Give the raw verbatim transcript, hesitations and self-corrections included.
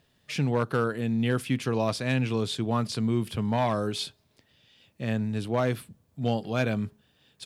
worker in near future Los Angeles who wants to move to Mars, and his wife won't let him.